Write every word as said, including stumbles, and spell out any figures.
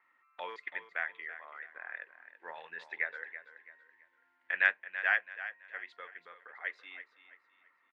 always keep in the back of your mind that we're all in this together. And that, and that, that can be spoken both for high seas